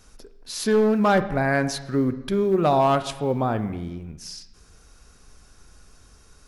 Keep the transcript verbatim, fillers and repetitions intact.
Soon my plans grew too large for my means.